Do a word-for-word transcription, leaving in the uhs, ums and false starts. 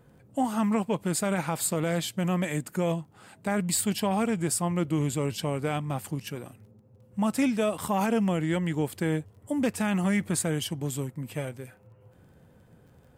او همراه با پسر هفت سالش به نام ادگار در بیست و چهارم دسامبر دو هزار و چهارده مفقود شدند. ماتیلدا خواهر ماریا میگفته اون به تنهایی پسرشو بزرگ میکرده.